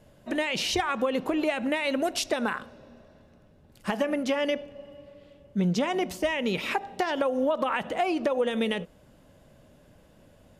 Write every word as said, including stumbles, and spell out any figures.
أبناء الشعب ولكل أبناء المجتمع. هذا من جانب. من جانب ثاني، حتى لو وضعت أي دولة من